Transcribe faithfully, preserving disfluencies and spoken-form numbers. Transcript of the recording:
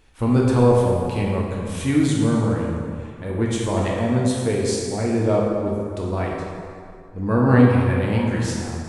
From the telephone came a confused murmuring, at which von Emmon's face lighted up with delight. The murmuring had an angry sound.